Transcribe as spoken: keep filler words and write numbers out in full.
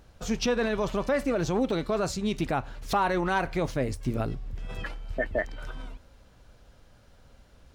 Succede nel vostro festival e soprattutto che cosa significa fare un Archeo Festival?